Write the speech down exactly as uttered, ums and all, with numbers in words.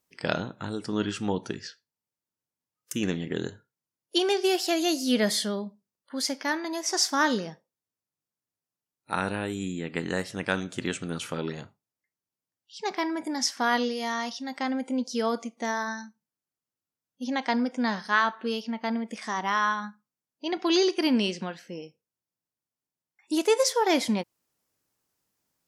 αλλά τον ορισμό της. Τι είναι μια αγκαλιά? Είναι δύο χέρια γύρω σου που σε κάνουν να νιώθεις ασφάλεια. Άρα η αγκαλιά έχει να κάνει κυρίως με την ασφάλεια. Έχει να κάνει με την ασφάλεια, έχει να κάνει με την οικειότητα, έχει να κάνει με την αγάπη, έχει να κάνει με τη χαρά. Είναι πολύ ειλικρινής μορφή. Γιατί δεν σου αρέσουν οι αγκαλιές?